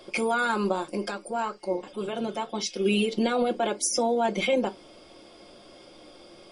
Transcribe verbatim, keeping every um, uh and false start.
Quilamba, em Cacoaco, o governo está a construir, não é para a pessoa de renda